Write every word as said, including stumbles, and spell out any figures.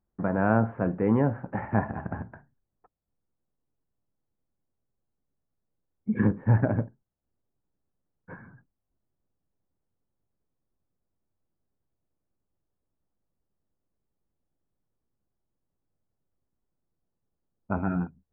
Empanadas salteñas. Ajá.